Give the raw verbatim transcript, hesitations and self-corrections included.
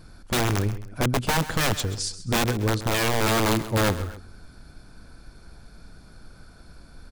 Finally, I became conscious that it was now nearly over.